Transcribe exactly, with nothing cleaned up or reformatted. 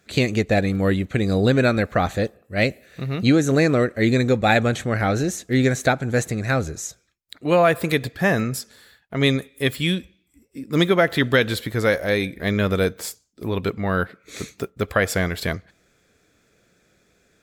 can't get that anymore. You're putting a limit on their profit, right? Mm-hmm. You as a landlord, are you going to go buy a bunch more houses, or are you going to stop investing in houses? Well, I think it depends. I mean, if you, let me go back to your bread just because I, I, I know that it's a little bit more the, the price I understand.